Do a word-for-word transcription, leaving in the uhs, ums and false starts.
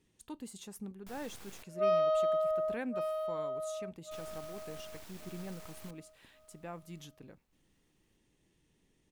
Что ты сейчас наблюдаешь с точки зрения вообще каких-то трендов? а, Вот с чем ты сейчас работаешь? Какие перемены коснулись тебя в диджитале?